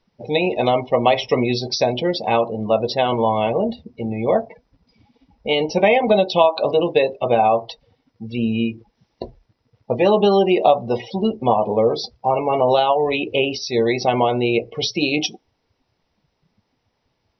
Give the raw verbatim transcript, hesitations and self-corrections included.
Anthony, and I'm from Maestro Music Centers out in Levittown, Long Island, in New York. And today I'm going to talk a little bit about the availability of the flute modelers. I'm on a Lowrey A series. I'm on the Prestige